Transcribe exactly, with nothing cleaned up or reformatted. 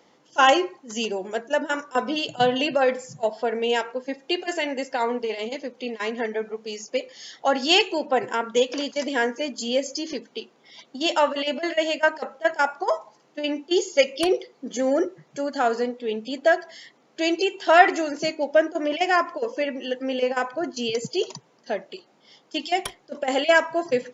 Five zero, मतलब हम अभी अर्ली बर्ड्स ऑफर में आपको फिफ्टी परसेंट डिस्काउंट दे रहे हैं फिफ्टी नाइन हंड्रेड रुपीज पे। और ये कूपन आप देख लीजिए ध्यान से, जीएसटी फिफ्टी, ये अवेलेबल रहेगा कब तक आपको, twenty second June two thousand twenty तक। ट्वेंटी थर्ड जून से कूपन तो मिलेगा आपको, फिर मिलेगा आपको जीएसटी थर्टी, ठीक है। तो पहले आपको फिफ्टी